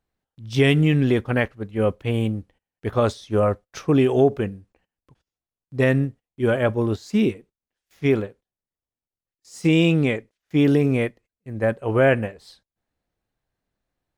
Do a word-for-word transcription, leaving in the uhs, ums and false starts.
genuinely connect with your pain because you are truly open, then you are able to see it, feel it. Seeing it, feeling it in that awareness